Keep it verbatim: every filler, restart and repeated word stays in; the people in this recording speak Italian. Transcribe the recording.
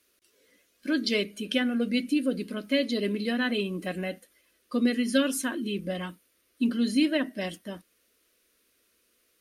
Progetti che hanno l'obiettivo di proteggere e migliorare Internet come risorsa libera, inclusiva e aperta.